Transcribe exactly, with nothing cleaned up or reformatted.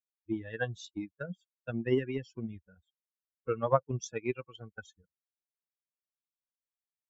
La majoria eren xiïtes, també hi havia sunnites, però no va aconseguir representació.